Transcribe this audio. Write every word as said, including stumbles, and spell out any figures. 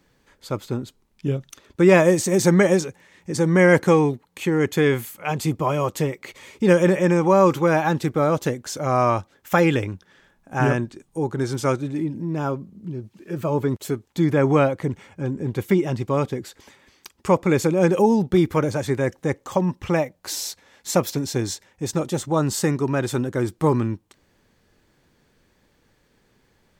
substance. Yeah, but yeah, it's it's a it's, it's a miracle curative antibiotic. You know, in in a world where antibiotics are failing. And yep. organisms are now you know, evolving to do their work and, and, and defeat antibiotics. Propolis and, and all bee products, actually, they're, they're complex substances. It's not just one single medicine that goes boom and